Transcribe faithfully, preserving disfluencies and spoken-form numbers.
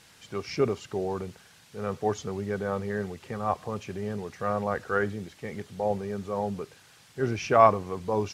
still should have scored. And then unfortunately we get down here and we cannot punch it in. We're trying like crazy and just can't get the ball in the end zone. But here's a shot of, of Bo